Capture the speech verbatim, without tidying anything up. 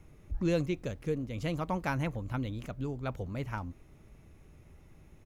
เรื่องที่เกิดขึ้นอย่างเช่นเขาต้องการให้ผมทำอย่างนี้กับลูกแล้วผมไม่ทำ